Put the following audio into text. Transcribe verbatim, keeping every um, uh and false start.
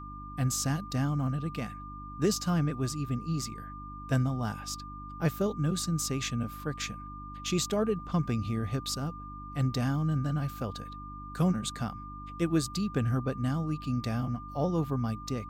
and sat down on it again. This time it was even easier than the last. I felt no sensation of friction. She started pumping here, hips up and down, and then I felt it. Connor's cum. It was deep in her but now leaking down all over my dick